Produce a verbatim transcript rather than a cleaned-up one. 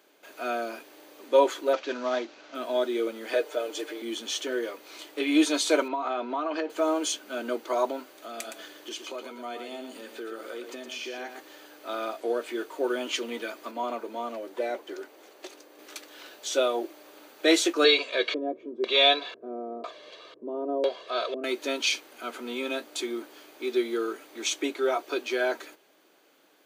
uh, both left and right uh, audio in your headphones if you're using stereo. If you're using a set of mo uh, mono headphones, uh, no problem. Uh, just plug them right in if they're an eighth inch jack, uh, or if you're a quarter inch, you'll need a, a mono to mono adapter. So basically, uh, connections again, uh, mono uh, one eighth inch uh, from the unit to either your your speaker output jack